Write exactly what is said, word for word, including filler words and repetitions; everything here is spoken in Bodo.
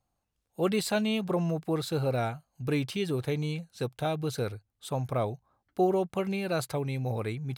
ओडिशानि ब्रह्मपुर सोहोरआ ब्रैथि जौथाइनि जोबथा बोसोर समफ्राव पौरवफोरनि राजथावनि महरै मिथिजायोमोन।